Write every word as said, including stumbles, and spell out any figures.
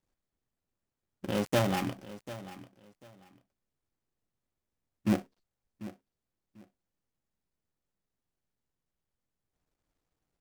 سهل عامة. م- م-